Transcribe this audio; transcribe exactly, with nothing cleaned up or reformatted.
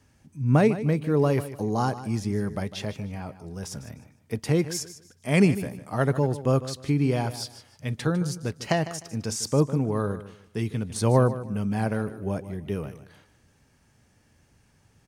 might make your life a lot easier by checking out listening. It takes anything, articles, books, P D Fs, and turns the text into spoken word that you can absorb no matter what you're doing.